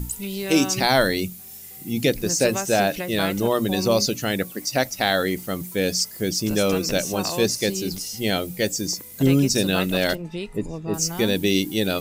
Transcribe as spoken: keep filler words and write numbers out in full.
hates Harry. You get the sense that, you know, Norman is also trying to protect Harry from Fisk because he knows that once Fisk gets his, you know, gets his goons in on there, it, it's going to be, you know,